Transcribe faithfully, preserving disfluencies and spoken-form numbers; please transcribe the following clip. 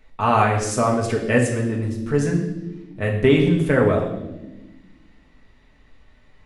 I saw Mister Esmond in his prison, and bade him farewell.